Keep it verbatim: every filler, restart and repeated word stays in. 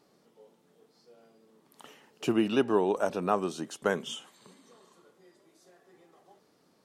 To be liberal at another's expense.